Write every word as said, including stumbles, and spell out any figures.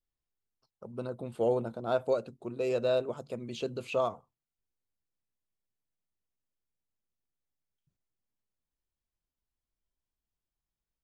ربنا يكون في عونك. انا عارف وقت الكلية ده الواحد كان بيشد في شعره.